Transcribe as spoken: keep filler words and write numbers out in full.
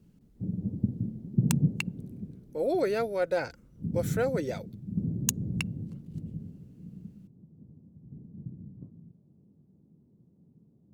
Wɔwɔ wo yawoa da a, wɔfrɛ wo yaw.